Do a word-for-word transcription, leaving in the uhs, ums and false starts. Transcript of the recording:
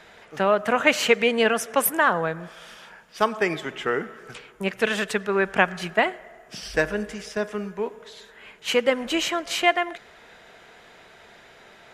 to trochę siebie nie rozpoznałem. Some things were true. Niektóre rzeczy były prawdziwe. seventy-seven books. siedemdziesiąt siedem